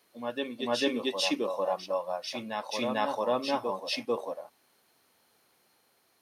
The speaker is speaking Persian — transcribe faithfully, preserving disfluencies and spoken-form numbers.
اومده میگه اومده چی, میگه چی بخورم لاغر چی نخورم, چی نخورم نه چی بخورم.